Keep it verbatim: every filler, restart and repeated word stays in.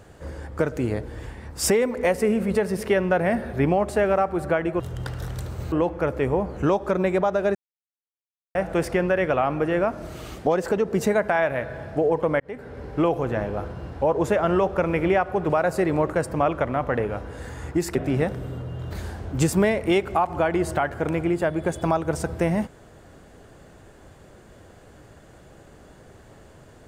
करती है। सेम ऐसे ही फीचर्स इसके अंदर हैं। रिमोट से अगर आप इस गाड़ी को लॉक करते हो, लॉक करने के बाद अगर है तो इसके अंदर एक अलार्म बजेगा और इसका जो पीछे का टायर है वो ऑटोमेटिक लॉक हो जाएगा और उसे अनलॉक करने के लिए आपको दोबारा से रिमोट का इस्तेमाल करना पड़ेगा। इसकी है जिसमें एक आप गाड़ी स्टार्ट करने के लिए चाबी का इस्तेमाल कर सकते हैं,